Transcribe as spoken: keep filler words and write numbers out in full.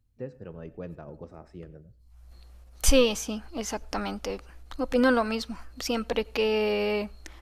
pero me doy cuenta o cosas así, ¿entendés? Sí, sí, exactamente. Opino lo mismo. Siempre que